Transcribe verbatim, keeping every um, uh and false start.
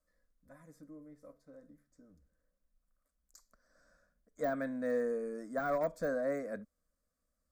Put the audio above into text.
Hvad er det så, du er mest optaget af lige for tiden? Jamen, øh, jeg er jo optaget af, at